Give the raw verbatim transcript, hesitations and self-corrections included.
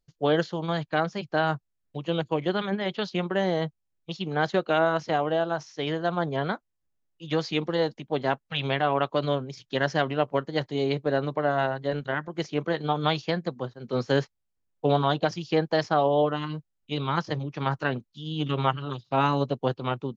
esfuerzo, uno descansa y está mucho mejor. Yo también, de hecho, siempre mi gimnasio acá se abre a las seis de la mañana y yo siempre, tipo, ya primera hora, cuando ni siquiera se abrió la puerta, ya estoy ahí esperando para ya entrar porque siempre no, no hay gente, pues. Entonces, como no hay casi gente a esa hora y demás, es mucho más tranquilo, más relajado, te puedes tomar tu